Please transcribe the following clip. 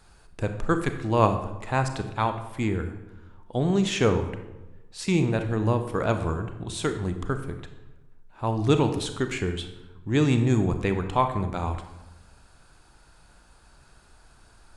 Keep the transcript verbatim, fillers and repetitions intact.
that perfect love casteth out fear, only showed, seeing that her love for Everard was certainly perfect, how little the Scriptures really knew what they were talking about.